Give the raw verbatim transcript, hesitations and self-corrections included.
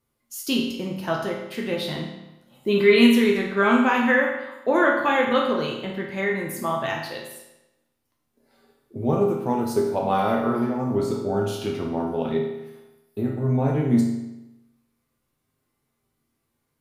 Steeped in Celtic tradition. The ingredients are either grown by her or acquired locally and prepared in small batches. One of the products that caught my eye early on was the orange ginger marmalade. It reminded me